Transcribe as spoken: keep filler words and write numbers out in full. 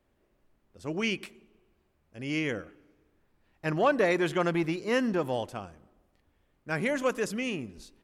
There's a week and a year. And one day there's going to be the end of all time. Now here's what this means.